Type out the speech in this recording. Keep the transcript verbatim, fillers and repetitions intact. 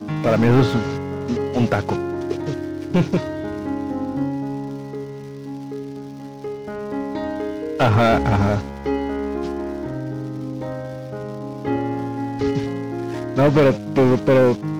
Para mí eso es un taco. Ajá, ajá. No, pero, pero, pero